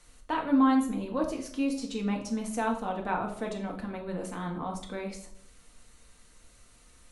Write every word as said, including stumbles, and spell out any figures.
That reminds me, what excuse did you make to Miss Southard about Elfrida not coming with us, Anne? Asked Grace.